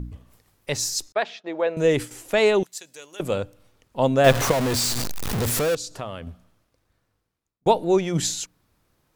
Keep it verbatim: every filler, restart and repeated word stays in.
especially when they fail to deliver on their promise the first time? What will you